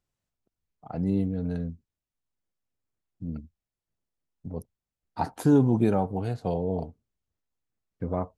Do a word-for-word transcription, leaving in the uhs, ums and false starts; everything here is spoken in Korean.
아니면은, 음, 뭐, 아트북이라고 해서, 막